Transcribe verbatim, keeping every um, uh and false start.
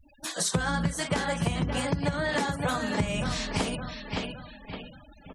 A scrub is a guy that can't get no love from me. Hey, hey.